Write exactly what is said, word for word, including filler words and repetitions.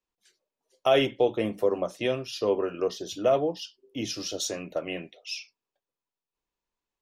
Hay poca información sobre los eslavos y sus asentamientos.